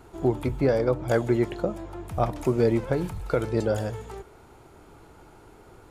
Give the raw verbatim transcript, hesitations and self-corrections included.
O T P आएगा five digit का, आपको वेरीफाई कर देना है।